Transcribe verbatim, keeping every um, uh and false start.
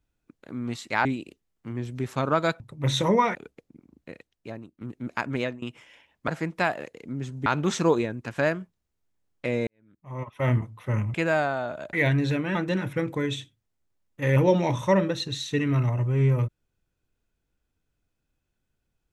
مش يعني مش بيفرجك. بس هو يعني م- م- يعني عارف انت، مش بي... ما عندوش رؤية، انت فاهم. آه، اه فاهمك فاهمك. كده. يعني زمان عندنا افلام كويسه. آه، هو مؤخرا بس السينما العربيه